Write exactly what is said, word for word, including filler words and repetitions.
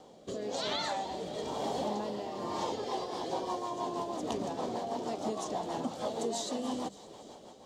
Very sad. On my neck. It's pretty bad. My kids don't know. Does she...